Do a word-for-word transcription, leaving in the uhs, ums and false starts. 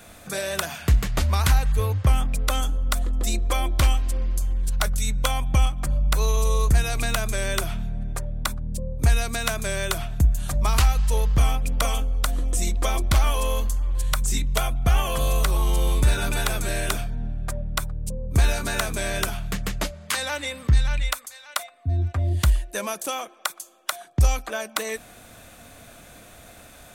Bella, my heart go bum bum, deep bum bum, a deep bum bum. Oh, mela mela mela, mela mela mela. My heart go bum bum, deep bum bum, oh, deep bum bum. Oh, mela mela mela, mela mela mela. Melanin, melanin, melanin. Them a talk, talk like they.